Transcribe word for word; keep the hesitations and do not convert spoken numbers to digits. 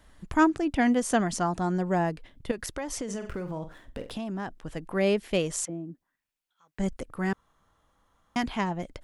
promptly turned a somersault on the rug to express his approval, but came up with a grave face, saying, "I'll bet that Grandma can't have it.